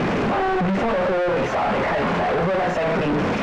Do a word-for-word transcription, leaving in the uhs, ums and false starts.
你唱的歌你少没看起来，我说在三 K。